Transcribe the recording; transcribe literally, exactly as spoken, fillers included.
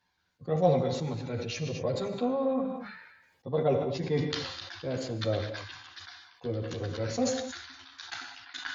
Microfonul consumă, кстати, și unu la sută. Dabar galite klausykai tęsiame klaviatūros garsas.